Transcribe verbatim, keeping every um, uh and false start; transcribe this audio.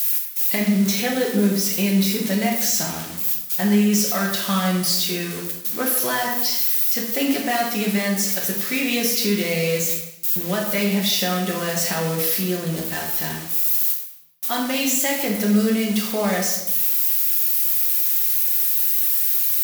and until it moves into the next sign. And these are times to reflect, to think about the events of the previous two days, what they have shown to us, how we're feeling about them. On May second, the moon in Taurus